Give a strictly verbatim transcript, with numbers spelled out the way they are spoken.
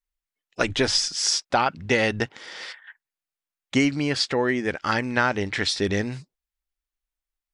Like, just stopped dead, gave me a story that I'm not interested in,